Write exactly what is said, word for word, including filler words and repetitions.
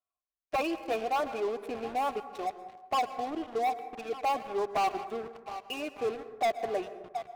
ਕਈ ਸ਼ਹਿਰਾਂ ਦੇ ਸਿਨੇਮਾ ਵਿੱਚੋਂ ਭਰਪੂਰ ਲੋਕਪ੍ਰਿਅਤਾ ਦੇ ਬਾਵਜੂਦ ਇਹ ਫਿਲਮ ਟੱਟ ਲਈ।